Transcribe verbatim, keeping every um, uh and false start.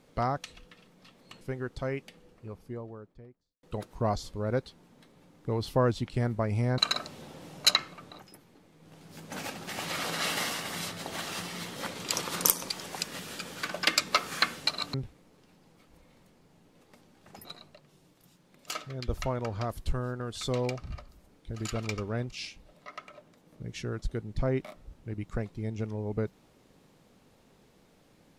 back, finger tight, you'll feel where it takes. Don't cross thread it. Go as far as you can by hand. And the final half turn or so can be done with a wrench. Make sure it's good and tight. Maybe crank the engine a little bit.